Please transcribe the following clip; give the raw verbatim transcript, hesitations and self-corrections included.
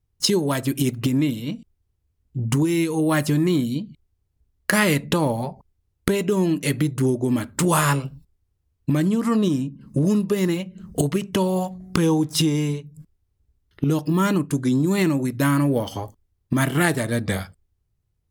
ci owaco itgi ni dwe owaco ni ka eto pe dong ebi dwogo matwal manyuto ni wun bene obito pe oce. Lok man otugi nyweno wi dano woko marac adada.